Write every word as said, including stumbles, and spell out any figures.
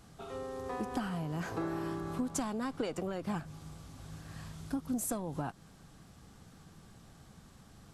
ตายแล้วพูดจาน่าเกลียดจังเลยค่ะก็คุณโศกอะ